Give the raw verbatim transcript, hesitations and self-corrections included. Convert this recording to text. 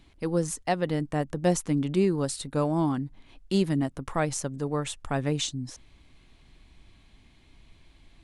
It was evident that the best thing to do was to go on, even at the price of the worst privations.